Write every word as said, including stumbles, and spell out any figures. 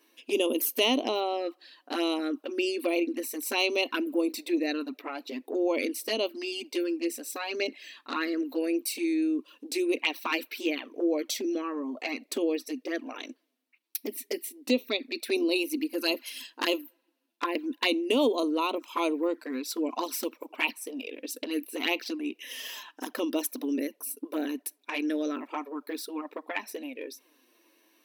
You know, instead of uh, me writing this assignment, I'm going to do that other project. Or instead of me doing this assignment, I am going to do it at five p.m. or tomorrow at towards the deadline. It's it's different between lazy, because I've I've I I know a lot of hard workers who are also procrastinators, and it's actually a combustible mix, but I know a lot of hard workers who are procrastinators.